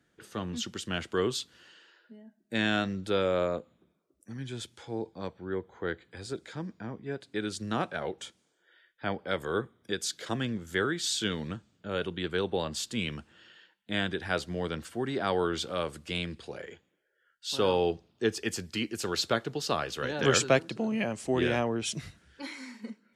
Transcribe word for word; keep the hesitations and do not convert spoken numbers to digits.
from mm-hmm. Super Smash Bros. Yeah. And uh, let me just pull up real quick. Has it come out yet? It is not out. However, it's coming very soon. Uh, it'll be available on Steam. And it has more than forty hours of gameplay. So wow. it's it's a de- it's a respectable size right yeah, there. Respectable, yeah. forty yeah. hours.